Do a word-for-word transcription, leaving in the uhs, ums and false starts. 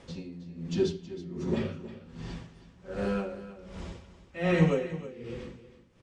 just just before. Uh, anyway.